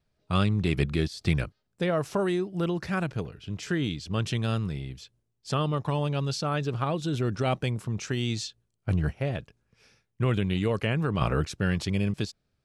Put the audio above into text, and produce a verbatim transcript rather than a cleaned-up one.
I'm David Gastina. They are furry little caterpillars in trees munching on leaves. Some are crawling on the sides of houses or dropping from trees on your head. Northern New York and Vermont are experiencing an infestation.